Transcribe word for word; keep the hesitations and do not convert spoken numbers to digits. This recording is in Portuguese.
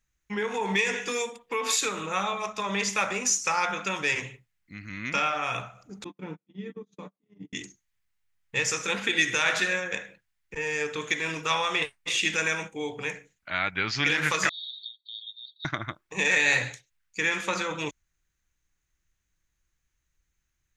O meu momento profissional atualmente está bem estável também. Uhum. Tá, eu tô tranquilo, só que essa tranquilidade é, é, eu tô querendo dar uma mexida nela um pouco, né? Ah, Deus o Querendo livre fazer, ficar. é, querendo fazer alguns